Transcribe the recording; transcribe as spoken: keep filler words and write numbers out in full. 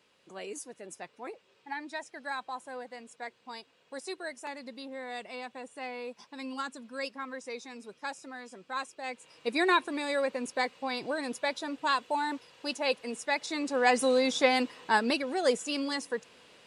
Glaze with Inspect Point. And I'm Jessica Graff, also with Inspect Point. We're super excited to be here at A F S A, having lots of great conversations with customers and prospects. If you're not familiar with Inspect Point, we're an inspection platform. We take inspection to resolution, uh, make it really seamless for